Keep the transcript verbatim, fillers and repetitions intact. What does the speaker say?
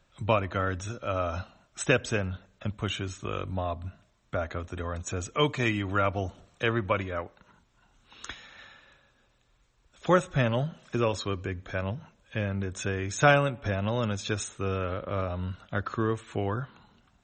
bodyguard uh, steps in and pushes the mob back out the door and says, "Okay, you rabble, everybody out." Fourth panel is also a big panel, and it's a silent panel, and it's just the um, our crew of four